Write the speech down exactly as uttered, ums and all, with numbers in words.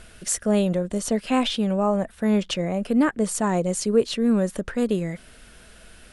exclaimed over the Circassian walnut furniture and could not decide as to which room was the prettier.